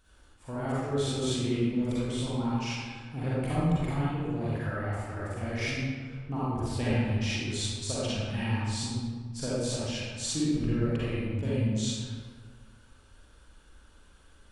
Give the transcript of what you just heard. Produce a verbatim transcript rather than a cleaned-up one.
For after associating with her so much, I had come to kind of like her after a fashion, notwithstanding she was such an ass and said such stupid, irritating things.